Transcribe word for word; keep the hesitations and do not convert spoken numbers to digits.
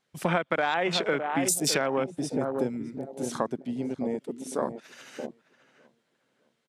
Aufheberei ist etwas, das ist auch etwas mit dem, das kann der Beamer nicht oder so.